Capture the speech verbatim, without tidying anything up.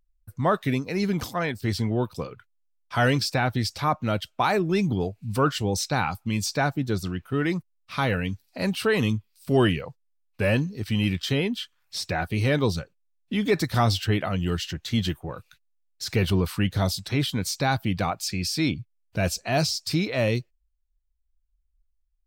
marketing, and even client-facing workload. Hiring Staffy's top-notch bilingual virtual staff means Staffy does the recruiting, hiring, and training for you. Then, if you need a change, Staffy handles it. You get to concentrate on your strategic work. Schedule a free consultation at staffy dot c c. That's S T A